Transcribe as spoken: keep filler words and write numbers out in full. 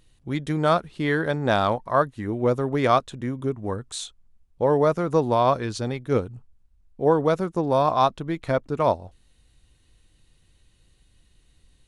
We do not here and now argue whether we ought to do good works, or whether the law is any good, or whether the law ought to be kept at all.